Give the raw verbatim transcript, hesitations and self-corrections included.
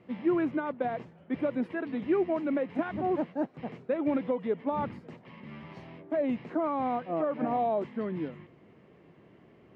The U is not back because instead of the U wanting to make tackles, they want to go get blocks. Hey, come, oh, Irvin Hall Junior